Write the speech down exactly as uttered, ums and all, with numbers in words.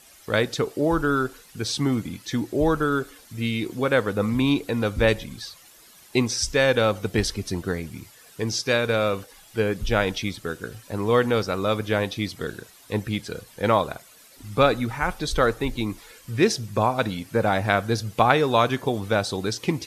right? To order the smoothie, to order the whatever, the meat and the veggies, instead of the biscuits and gravy, instead of the giant cheeseburger. And Lord knows I love a giant cheeseburger and pizza and all that. But you have to start thinking, this body that I have, this biological vessel, this container,